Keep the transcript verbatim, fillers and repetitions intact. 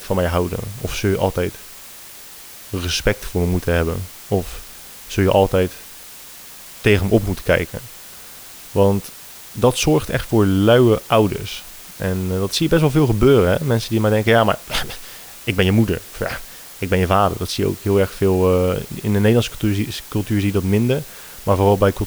van mij houden? Of zul je altijd respect voor me moeten hebben? Of zul je altijd tegen me op moeten kijken? Want dat zorgt echt voor luie ouders. En uh, dat zie je best wel veel gebeuren. Hè? Mensen die maar denken, ja, maar ik ben je moeder. Of, ja, ik ben je vader. Dat zie je ook heel erg veel. Uh, in de Nederlandse cultuur, cultuur zie je dat minder. Maar vooral bij